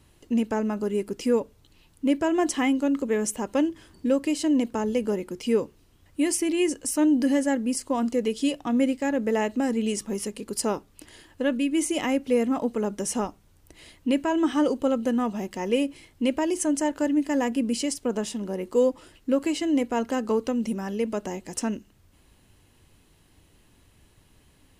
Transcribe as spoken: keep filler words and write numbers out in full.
नेपालमा गरिएको थियो। नेपालमा छायाङ्कनको व्यवस्थापन लोकेसन नेपालले गरेको थियो। यो सिरिज सन् दुई हजार बीसको अन्त्यदेखि अमेरिका र बेलायतमा रिलिज भइसकेको छ र बीबीसी आई प्लेयरमा उपलब्ध छ। नेपालमा हाल उपलब्ध नभएकाले नेपाली सञ्चारकर्मीका लागि विशेष प्रदर्शन गरेको लोकेसन नेपालका गौतम धिमालले बताएका छन्।